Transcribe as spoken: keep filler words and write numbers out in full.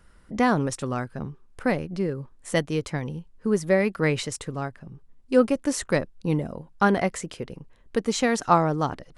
"Down, Mister Larkham, pray do," said the attorney, who was very gracious to Larkham. "You'll get the scrip, you know, on executing, but the shares are allotted.